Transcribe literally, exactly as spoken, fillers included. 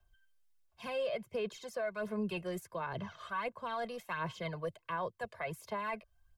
Hey, it's Paige DeSorbo from Giggly Squad. High quality fashion without the price tag.